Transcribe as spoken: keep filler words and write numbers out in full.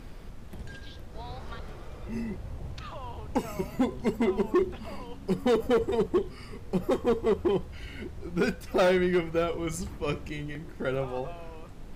Oh no! Oh no! The timing of that was fucking incredible. Uh-oh.